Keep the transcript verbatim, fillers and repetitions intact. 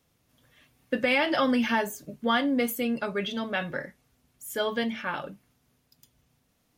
The band only has one missing original member, Sylvan Howde.